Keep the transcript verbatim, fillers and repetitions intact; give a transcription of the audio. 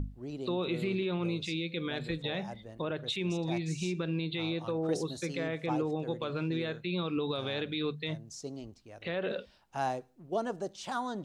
तो इसीलिए होनी चाहिए कि मैसेज जाए और अच्छी मूवीज़ ही बननी चाहिए, तो उससे क्या है कि लोगों को पसंद भी आती हैं और लोग अवेयर भी होते हैं। खैर